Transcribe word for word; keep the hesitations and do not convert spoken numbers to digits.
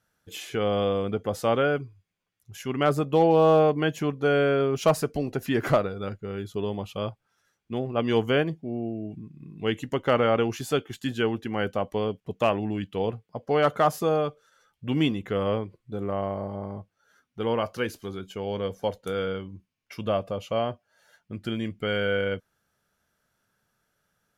Deci, în deplasare și urmează două meciuri de șase puncte fiecare, dacă îi să o luăm așa. Nu? La Mioveni, cu o echipă care a reușit să câștige ultima etapă, total uluitor. Apoi acasă, duminică, de la, de la ora treisprezece, o oră foarte ciudată așa. Întâlnim pe